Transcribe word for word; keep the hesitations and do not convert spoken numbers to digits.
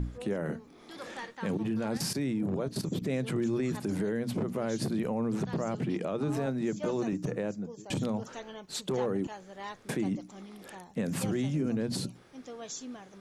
care. And we do not see what substantial relief the variance provides to the owner of the property other than the ability to add an additional story feet and three units